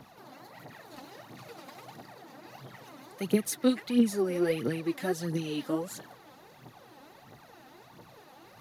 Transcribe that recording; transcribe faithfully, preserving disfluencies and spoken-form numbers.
They get spooked easily lately because of the eagles.